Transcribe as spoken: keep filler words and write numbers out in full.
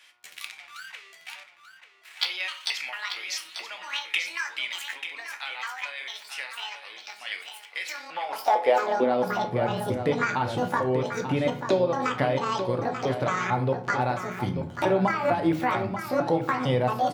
Ella es Morris, una mujer que tiene escrúpulos a la hora de beneficiar a los adultos mayores. Es un monstruo que hace una mujer que esté a su favor y tiene todo que cae correcto trabajando para su fin. Pero Marta y Frank, su compañera,